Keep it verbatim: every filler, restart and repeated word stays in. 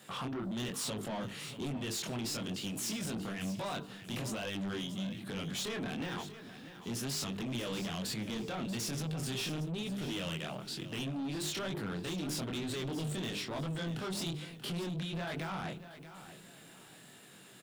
one hundred minutes so far in this twenty seventeen season for him, but because of that injury, you, you could understand that now. Is this something the L A Galaxy can get done? This is a position of need for the L A Galaxy. They need a striker. They need somebody who's able to finish. Robin Van Persie can be that guy.